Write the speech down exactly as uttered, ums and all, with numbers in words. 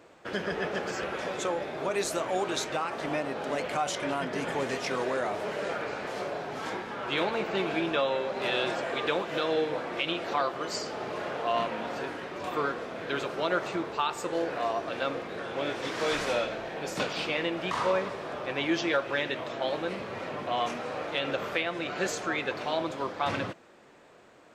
So what is the oldest documented Lake Koshkonong decoy that you're aware of? The only thing we know is we don't know any carvers. Um, for there's a one or two possible. Uh, a num one of the decoys, uh, this is a Shannon decoy, and they usually are branded Tallman. Um, in the family history, the Tallmans were prominent.